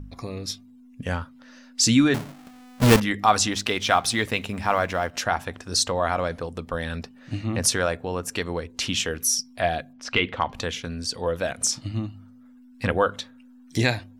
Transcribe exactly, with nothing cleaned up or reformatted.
clothes. Yeah. So you would, you had your, obviously your skate shop. So you're thinking, how do I drive traffic to the store? How do I build the brand? Mm-hmm. And so you're like, well, let's give away T-shirts at skate competitions or events. Mm-hmm. And it worked. Yeah.